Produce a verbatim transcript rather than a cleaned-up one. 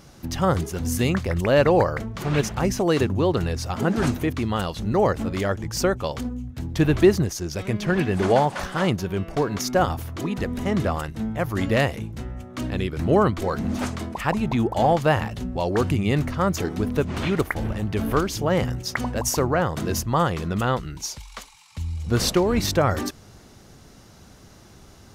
Tons of zinc and lead ore from this isolated wilderness one hundred fifty miles north of the Arctic Circle to the businesses that can turn it into all kinds of important stuff we depend on every day. And even more important, how do you do all that while working in concert with the beautiful and diverse lands that surround this mine in the mountains? The story starts